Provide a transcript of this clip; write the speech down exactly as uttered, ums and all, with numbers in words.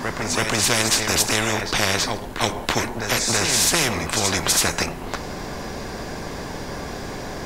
represents the stereo pairs output at the same volume setting.